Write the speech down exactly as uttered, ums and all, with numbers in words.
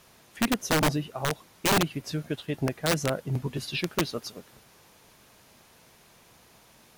Viele zogen sich auch, ähnlich wie zurückgetretene Kaiser, in buddhistische Klöster zurück.